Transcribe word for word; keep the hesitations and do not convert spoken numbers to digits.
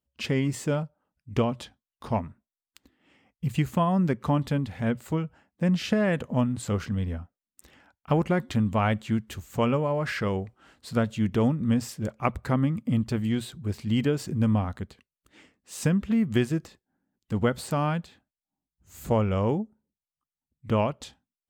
chaser dot com. If you found the content helpful, then share it on social media. I would like to invite you to follow our show so that you don't miss the upcoming interviews with leaders in the market. Simply visit the website follow dot